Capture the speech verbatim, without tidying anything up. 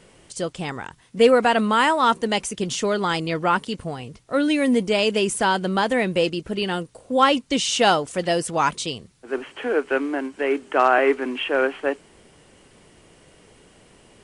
Still camera. They were about a mile off the Mexican shoreline near Rocky Point. Earlier in the day, they saw the mother and baby putting on quite the show for those watching. There was two of them, and they dive and show us that